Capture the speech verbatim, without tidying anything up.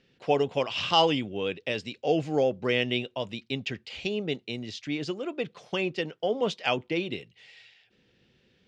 quote unquote Hollywood as the overall branding of the entertainment industry is a little bit quaint and almost outdated.